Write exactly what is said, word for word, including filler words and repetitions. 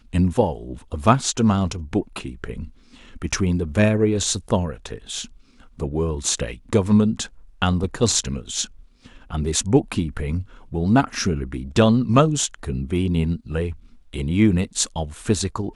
involve a vast amount of bookkeeping between the various authorities, the world state government and the customers, and this bookkeeping will naturally be done most conveniently in units of physical